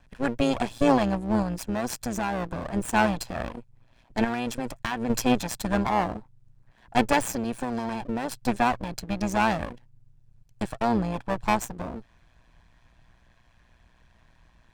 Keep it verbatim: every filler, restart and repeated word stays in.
It would be a healing of wounds most desirable and salutary, an arrangement advantageous to them all, a destiny for Louis most devoutly to be desired, if only it were possible.